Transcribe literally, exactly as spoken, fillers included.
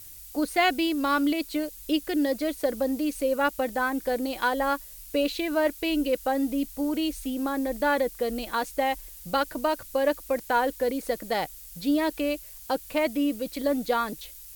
कुसै बी मामले च इक नजर सरबंधी सेवा प्रदान करने आह्‌ला पेशेवर भेंगेपन दी पूरी सीमा निर्धारत करने आस्तै बक्ख बक्ख परख पड़ताल करी सकदा ऐ, जि'यां के अक्खै दी विचलन जांच।